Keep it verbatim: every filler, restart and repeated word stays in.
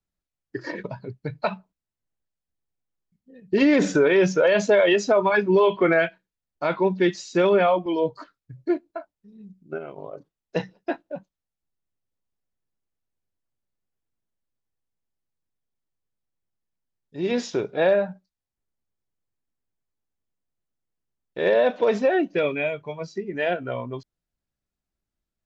Isso, isso. Essa, esse é o mais louco, né? A competição é algo louco. Não, olha. Isso, é. É, pois é, então, né? Como assim, né? Não, não.